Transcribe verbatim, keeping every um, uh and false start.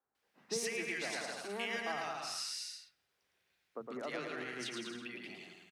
Save yourself and us. But the other is rebuking him.